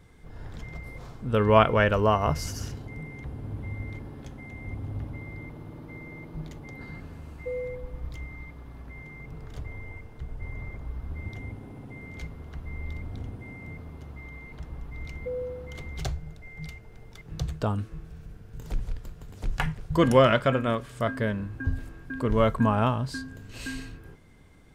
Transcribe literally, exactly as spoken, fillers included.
the right way to last. Done. Good work. I don't know if I can... Good work my ass.